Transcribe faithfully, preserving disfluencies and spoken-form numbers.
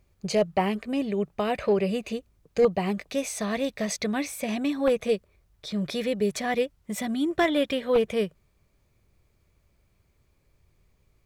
जब बैंक में लूटपाट हो रही थी तो बैंक के सारे कस्टमर सहमे हुए थे, क्योंकि वे बेचारे ज़मीन पर लेटे हुए थे।